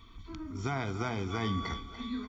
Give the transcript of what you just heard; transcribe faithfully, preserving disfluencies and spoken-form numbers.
зая зая заинька.